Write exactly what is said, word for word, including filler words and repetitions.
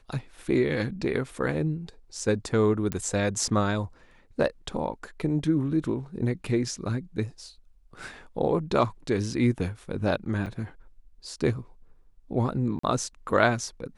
"I fear, dear friend," said Toad with a sad smile, "that talk can do little in a case like this, or doctors either, for that matter. Still, one must grasp at